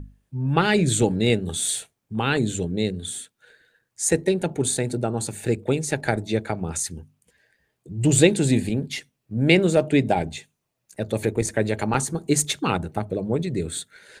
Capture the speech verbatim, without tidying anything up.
Mais ou menos, mais ou menos, setenta por cento da nossa frequência cardíaca máxima. duzentos e vinte menos a tua idade. É a tua frequência cardíaca máxima estimada, tá? Pelo amor de Deus.